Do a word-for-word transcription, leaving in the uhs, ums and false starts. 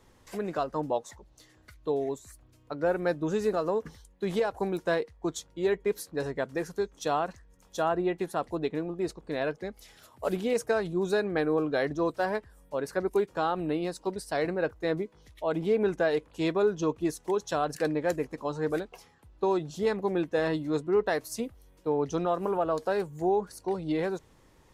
मैं निकालता हूँ बॉक्स को, तो अगर मैं दूसरी चीज़ निकालता हूँ तो ये आपको मिलता है कुछ ईयर टिप्स, जैसे कि आप देख सकते हो चार चार ईयर टिप्स आपको देखने को मिलती है। इसको किनारे रखते हैं और ये इसका यूज़ एंड मैनुअल गाइड जो होता है, और इसका भी कोई काम नहीं है, इसको भी साइड में रखते हैं अभी। और ये मिलता है एक केबल जो कि इसको चार्ज करने का, देखते हैं कौन सा केबल है। तो ये हमको मिलता है यूएसबी टू टाइप सी, तो जो नॉर्मल वाला होता है वो इसको ये है।